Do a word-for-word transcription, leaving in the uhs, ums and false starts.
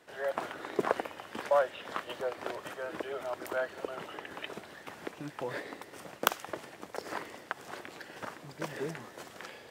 Grab the bike. You gotta do what you gotta do, and I'll be back in a minute. Good boy. Good boy.